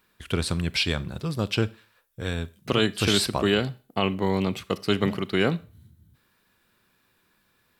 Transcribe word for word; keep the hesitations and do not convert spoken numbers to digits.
które są nieprzyjemne. To znaczy projekt się wysypuje albo na przykład ktoś bankrutuje?